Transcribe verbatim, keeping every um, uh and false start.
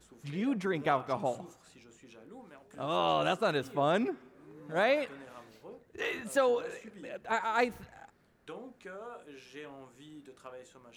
You drink alcohol. Oh, that's not as fun, right? So, I... I